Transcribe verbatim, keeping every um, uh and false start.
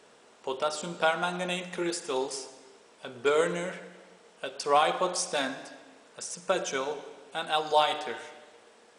potassium permanganate crystals, a burner, a tripod stand, a spatula and a lighter.